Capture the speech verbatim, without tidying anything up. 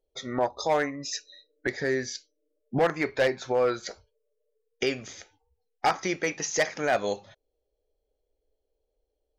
some more coins, because one of the updates was if after you beat the second level,